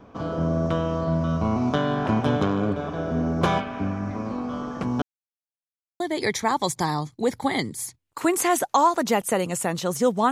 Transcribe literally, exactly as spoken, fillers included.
Elevate your travel style with Quince. Quince has all the jet-setting essentials you'll want